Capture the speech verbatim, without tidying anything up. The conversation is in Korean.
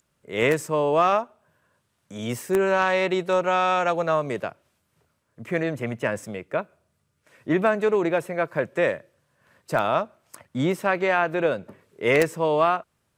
에서와 이스라엘이더라 라고 나옵니다. 표현이 좀 재밌지 않습니까? 일반적으로 우리가 생각할 때, 자, 이삭의 아들은 에서와